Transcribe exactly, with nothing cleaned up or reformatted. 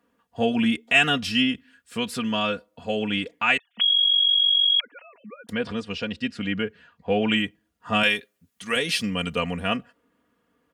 Holy Energy, vierzehn Mal Holy I. Mehr drin ist wahrscheinlich dir zuliebe. Holy Hydration, meine Damen und Herren.